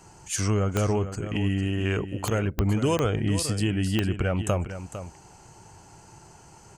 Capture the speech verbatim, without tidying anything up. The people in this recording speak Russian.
в чужой огород и украли помидоры и сидели, ели прям там.